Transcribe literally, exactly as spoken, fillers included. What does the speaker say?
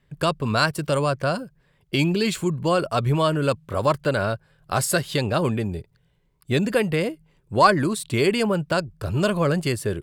Cup match తర్వాత English football అభిమానుల ప్రవర్తన అసహ్యంగా ఉండింది, ఎందుకంటే వాళ్ళు స్టేడియం అంతా గందరగోళం చేసారు.